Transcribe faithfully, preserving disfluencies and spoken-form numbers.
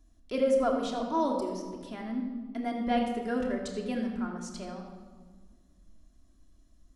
"It is what we shall all do," said the canon, and then begged the goatherd to begin the promised tale.